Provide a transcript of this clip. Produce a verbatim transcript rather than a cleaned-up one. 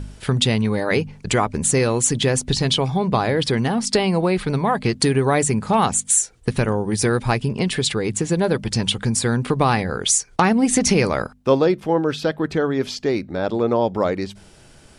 From January, the drop in sales suggests potential home buyers are now staying away from the market due to rising costs. The Federal Reserve hiking interest rates is another potential concern for buyers. I'm Lisa Taylor. The late former Secretary of State, Madeleine Albright, is